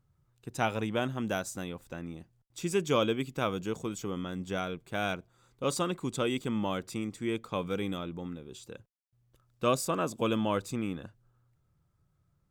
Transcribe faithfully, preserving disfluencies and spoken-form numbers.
که تقریبا هم دست نیافتنیه. چیز جالبی که توجه خودش رو به من جلب کرد داستان کوتاهی که مارتین توی کاور این آلبوم نوشته. داستان از قول مارتین اینه: